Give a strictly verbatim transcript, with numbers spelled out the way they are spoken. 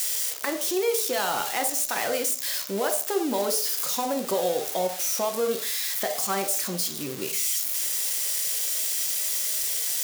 I'm keen to hear, as a stylist, what's the most common goal or problem that clients come to you with?